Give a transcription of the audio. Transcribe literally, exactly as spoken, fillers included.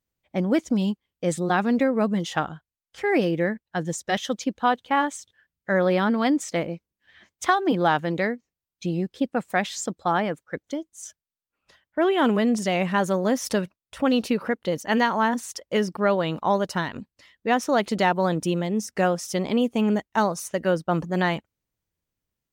And with me is Lavender Robinshaw, curator of the specialty podcast Early on Wednesday. Tell me, Lavender, do you keep a fresh supply of cryptids? Early on Wednesday has a list of twenty-two cryptids, and that list is growing all the time. We also like to dabble in demons, ghosts, and anything else that goes bump in the night.